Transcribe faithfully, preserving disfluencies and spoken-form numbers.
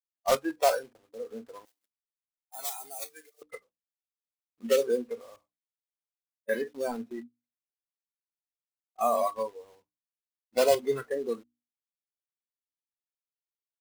قصدي بتاع انتر مدرب انتر اهو. انا انا قصدي جوكر مدرب انتر اه كان اسمه ايه نسيت. اه اه هو هو ده لو جه مكان جول